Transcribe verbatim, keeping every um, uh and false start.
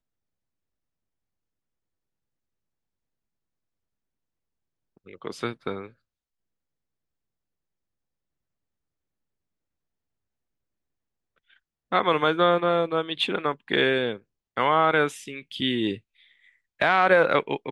Com certeza. Ah, mano, mas não, é- não, é não é mentira não, porque é uma área assim que é a área.